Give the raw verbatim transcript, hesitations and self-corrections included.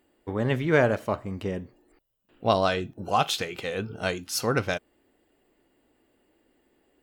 When have you had a fucking kid? Well, I watched a kid. I sort of had.